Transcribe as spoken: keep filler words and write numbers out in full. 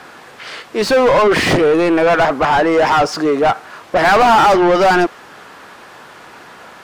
isagoo oo sheegay naga dhaxbaxaliya xaaskayga waxyaabaha aad wadaan